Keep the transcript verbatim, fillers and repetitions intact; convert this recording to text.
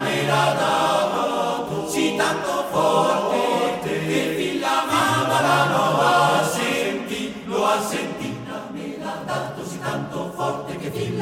Si tanto forte che fila mandano a sentì, lo ha sentì, me l'ha dato, si tanto forte che fila